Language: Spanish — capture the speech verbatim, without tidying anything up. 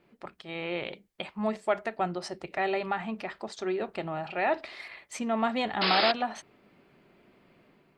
porque es muy fuerte cuando se te cae la imagen que has construido que no es real, sino más bien amar a las